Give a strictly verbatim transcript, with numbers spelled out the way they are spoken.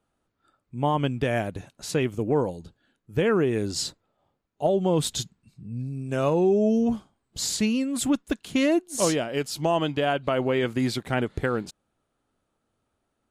Mom and Dad Save the World, there is almost no scenes with the kids. Oh, yeah. It's Mom and Dad by way of these are kind of parents.